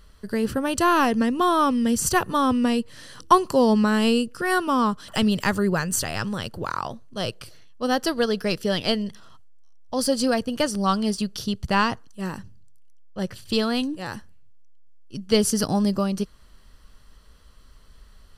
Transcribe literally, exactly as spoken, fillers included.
Gray for my dad, my mom, my stepmom, my uncle, my grandma. I mean, every Wednesday I'm like, wow. Like, well, that's a really great feeling. And also too, I think as long as you keep that yeah, like feeling, yeah, this is only going to